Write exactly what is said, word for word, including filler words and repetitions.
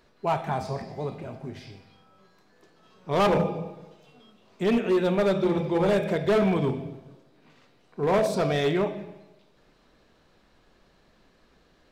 وكاس هرت قضب كأن كل شيء لابو إن إذا مدى دولة جوبلات كجلمدو لو سمايو